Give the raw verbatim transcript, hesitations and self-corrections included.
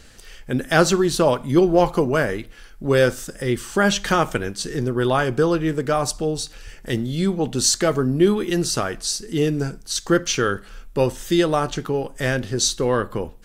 And as a result, you'll walk away with a fresh confidence in the reliability of the Gospels, and you will discover new insights in Scripture, both theological and historical.